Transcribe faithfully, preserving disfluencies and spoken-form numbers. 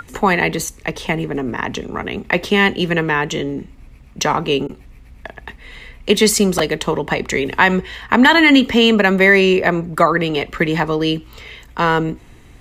point, I just, I can't even imagine running. I can't even imagine jogging. It just seems like a total pipe dream. I'm, I'm not in any pain, but I'm very, I'm guarding it pretty heavily. Um,